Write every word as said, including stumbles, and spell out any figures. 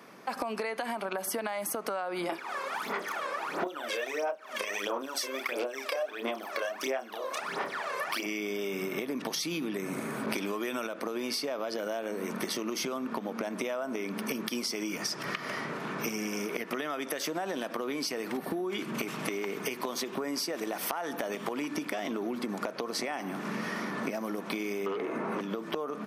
concretas en relación a eso todavía? Bueno, en realidad desde la Unión Cívica Radical veníamos planteando que era imposible que el gobierno de la provincia vaya a dar este, solución, como planteaban, de, en quince días. Eh, el problema habitacional en la provincia de Jujuy este, es consecuencia de la falta de política en los últimos catorce años. Digamos, lo que el doctor